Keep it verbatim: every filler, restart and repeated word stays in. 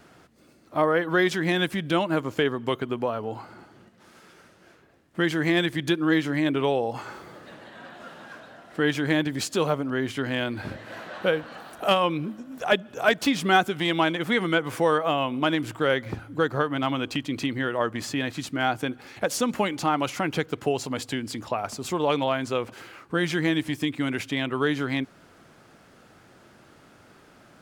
All right, raise your hand if you don't have a favorite book of the Bible. Raise your hand if you didn't raise your hand at all. Raise your hand if you still haven't raised your hand. Hey, um, I, I teach math at V M I. If we haven't met before, um, my name's Greg, Greg Hartman. I'm on the teaching team here at R B C, and I teach math. And at some point in time, I was trying to check the pulse of my students in class. So sort of along the lines of, raise your hand if you think you understand, or raise your hand